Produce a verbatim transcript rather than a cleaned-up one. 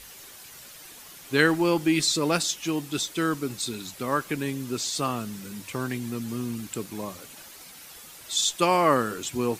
There will be celestial disturbances darkening the sun and turning the moon to blood. Stars will